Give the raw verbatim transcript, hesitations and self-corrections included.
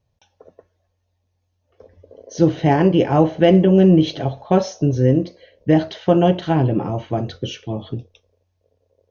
Sofern die Aufwendungen nicht auch Kosten sind, wird von neutralem Aufwand gesprochen.